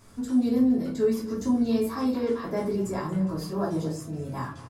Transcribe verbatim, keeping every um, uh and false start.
총리는 조이스 부총리의 사의를 받아들이지 않은 것으로 알려졌습니다.